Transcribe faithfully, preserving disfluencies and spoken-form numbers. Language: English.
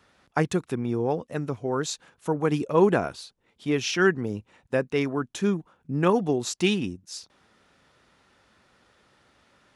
I took the mule and the horse for what he owed us. He assured me that they were two noble steeds.